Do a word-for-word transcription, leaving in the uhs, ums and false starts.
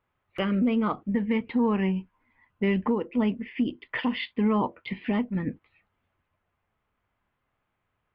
Scrambling up the Vettore, their goat-like feet crushed the rock to fragments.